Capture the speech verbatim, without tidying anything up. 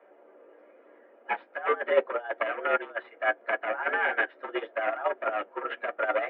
Estela té acordada una universitat catalana en estudis de grau per al curs que preveu